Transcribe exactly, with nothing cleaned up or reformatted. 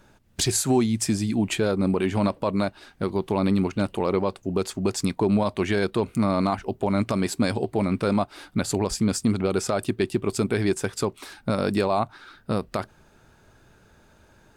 přisvojí cizí účet, nebo když ho napadne, jako tohle není možné tolerovat vůbec vůbec nikomu, a to, že je to náš oponent a my jsme jeho oponentem a nesouhlasíme s ním v devadesát pět procent věcech, co dělá, tak